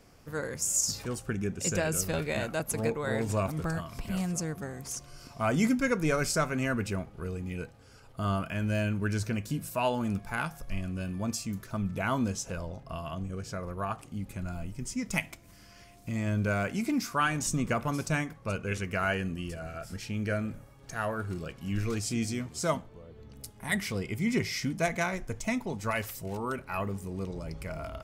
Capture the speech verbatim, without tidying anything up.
Reversed. Feels pretty good to say. It does feel good. Yeah. That's a Roll, good word. Rolls off the tongue. Panzer reversed. Uh, you can pick up the other stuff in here, but you don't really need it. Um, and then we're just going to keep following the path, and then once you come down this hill uh, on the other side of the rock, you can uh, you can see a tank. And uh, you can try and sneak up on the tank, but there's a guy in the uh, machine gun tower who like usually sees you. So actually, if you just shoot that guy, the tank will drive forward out of the little like uh,